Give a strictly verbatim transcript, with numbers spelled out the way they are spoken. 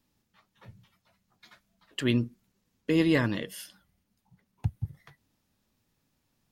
Dw i'n beiriannydd.